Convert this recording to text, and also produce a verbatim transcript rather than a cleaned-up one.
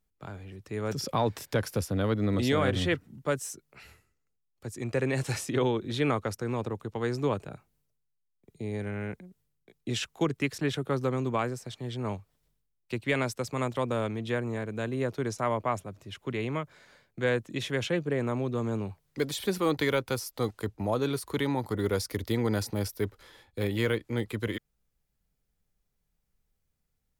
pavyzdžiui. Tai va, tas alt tekstas, nevadinamas. Jo, ir šiaip pats, pats internetas jau žino, kas tai nuotraukai pavaizduota. Ir iš kur tiksliai iš kokios duomenų bazės, aš nežinau. Kiekvienas tas, man atrodo, Midjourney ar Dalyje turi savo paslaptį, iš kur jie ima, bet iš viešai prieinamų duomenų. Bet iš principo tai yra tas, nu, kaip modelis kūrimo, kur yra skirtingų, nes, nes taip, jie yra, nu, kaip ir